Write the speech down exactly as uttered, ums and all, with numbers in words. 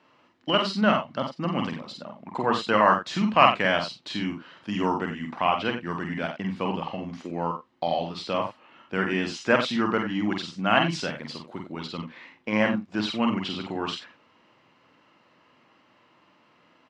let us know. That's the number one thing, let us know. Of course, there are two podcasts to the Your Better You project, your better you dot info, the home for all the stuff. There is Steps to Your Better You, which is ninety seconds of quick wisdom, and this one, which is, of course,